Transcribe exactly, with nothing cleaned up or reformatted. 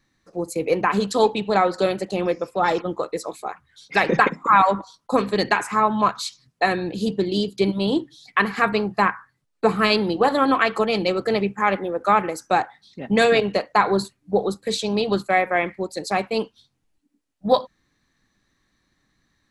supportive in that he told people I was going to Cambridge before I even got this offer. Like, that's how confident, that's how much um, he believed in me. And having that behind me, whether or not I got in, they were going to be proud of me regardless. But yeah. knowing that that was what was pushing me was very, very important. So I think what